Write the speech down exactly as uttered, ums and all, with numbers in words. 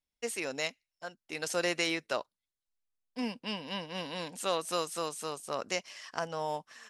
ですよね。なんていうの、それで言うと。うんうんうんうんうん。そうそうそうそうそう。で、あの、